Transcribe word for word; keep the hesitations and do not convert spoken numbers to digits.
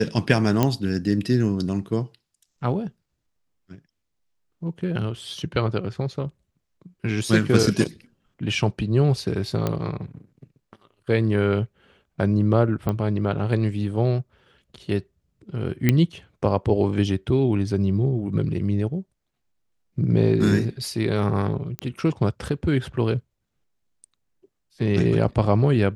en permanence de la D M T dans, dans le corps. Ah ouais? Ouais. Ok, c'est super intéressant ça. Je sais ouais, que bah, les champignons, c'est, c'est un règne euh, animal, enfin pas animal, un règne vivant qui est euh, unique par rapport aux végétaux ou les animaux ou même les minéraux. Mais ouais. c'est un, quelque chose qu'on a très peu exploré. Et ouais, ouais. apparemment, il y a